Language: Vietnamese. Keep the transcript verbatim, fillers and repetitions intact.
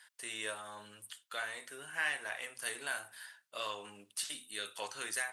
Thì, ờ, cái thứ hai là em thấy là, ờ, chị, ờ, có thời gian